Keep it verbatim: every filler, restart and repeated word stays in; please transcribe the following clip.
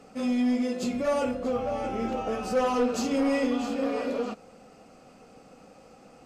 میگه چیکار کنم امسال چی میشه